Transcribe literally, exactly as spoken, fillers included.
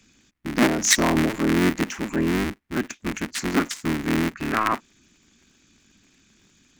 Der Saint-Maurice de Touraine wird unter Zusatz von Vin Glas